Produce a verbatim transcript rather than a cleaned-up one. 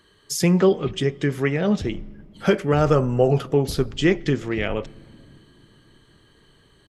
single objective reality, but rather multiple subjective reality.